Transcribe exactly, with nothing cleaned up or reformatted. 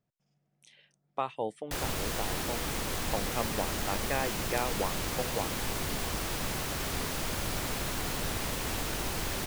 八號風球好大風，紅磡華達街而家橫風橫雨